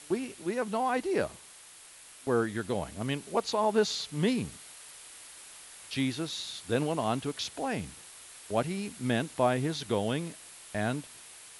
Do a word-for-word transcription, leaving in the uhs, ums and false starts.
we, we have no idea where you're going. I mean, what's all this mean? Jesus then went on to explain what he meant by his going and